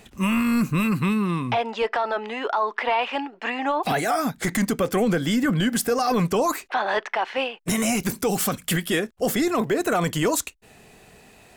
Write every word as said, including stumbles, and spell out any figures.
Mm-hmm. En je kan hem nu al krijgen, Bruno? Ah ja, je kunt de patroon de Lyrium nu bestellen aan een toog. Van het café. Nee, nee, de toog van Kwik, hè. Of hier nog beter aan een kiosk.